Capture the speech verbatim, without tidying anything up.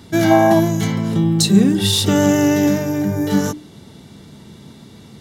to share.